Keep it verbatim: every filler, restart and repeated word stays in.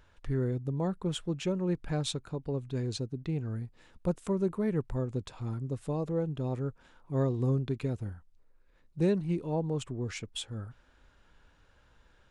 period, the Marquis will generally pass a couple of days at the deanery, but for the greater part of the time the father and daughter are alone together. Then he almost worships her.